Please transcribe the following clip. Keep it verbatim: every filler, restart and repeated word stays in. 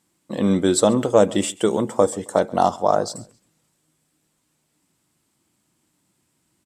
in besonderer Dichte und Häufigkeit nachweisen.